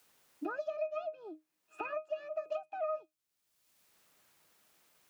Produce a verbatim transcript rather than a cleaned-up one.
ロイヤルネイビーサーチ&デストロイ。